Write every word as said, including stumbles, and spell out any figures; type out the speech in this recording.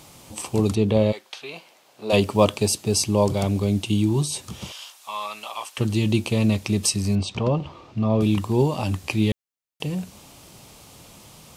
for the directory like workspace log I am going to use. And after J D K and Eclipse is installed, now we'll go and create a